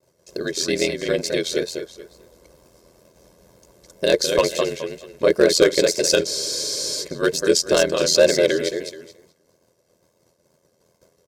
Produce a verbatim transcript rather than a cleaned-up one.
the receiving transducer. The next function, microseconds to sense, converts this time to centimeters.